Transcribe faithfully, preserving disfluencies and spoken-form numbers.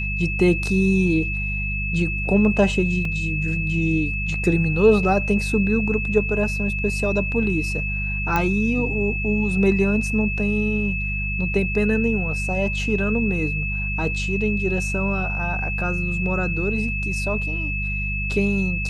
de ter que... De como tá cheio de, de, de, de criminosos lá, tem que subir o grupo de operação especial da polícia. Aí o, os meliantes não tem, não tem pena nenhuma, sai atirando mesmo. Atira em direção à casa dos moradores e que só quem, quem,